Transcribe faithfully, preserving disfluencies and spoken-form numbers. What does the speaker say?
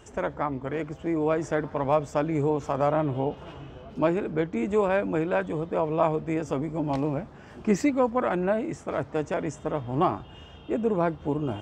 इस तरह काम करे कि उसकी वाई साइड प्रभावशाली हो, साधारण हो। महिला बेटी जो है, महिला जो होती है अबला होती है, सभी को मालूम है। किसी के ऊपर अन्याय इस तरह अत्याचार इस तरह होना ये दुर्भाग्यपूर्ण है।